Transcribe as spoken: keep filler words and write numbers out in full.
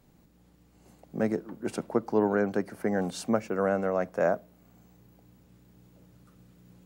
Make it just a quick little rim. Take your finger and smush it around there like that.